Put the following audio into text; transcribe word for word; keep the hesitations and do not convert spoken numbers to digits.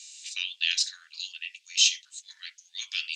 follow NASCAR at all in any way, shape, or form. I grew up on the